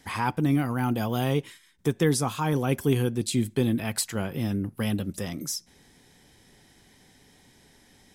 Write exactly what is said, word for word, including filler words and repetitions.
happening around L A, that there's a high likelihood that you've been an extra in random things.